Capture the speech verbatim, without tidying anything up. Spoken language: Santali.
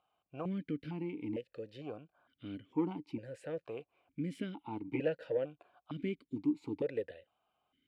ᱱᱚᱣᱟ ᱴᱚᱴᱷᱟᱨᱮ ᱮᱱᱮᱡ ᱠᱚ ᱡᱤᱭᱚᱱ ᱟᱨ ᱦᱚᱲᱟᱜ ᱪᱤᱱᱦᱟᱹ ᱥᱟᱶᱛᱮ ᱢᱮᱥᱟ ᱟᱨ ᱵᱮᱞᱟ ᱠᱷᱟᱣᱟᱱ ᱟᱵᱮᱜ ᱩᱫᱩᱜ ᱥᱚᱫᱚᱨ ᱞᱮᱫᱟᱭ᱾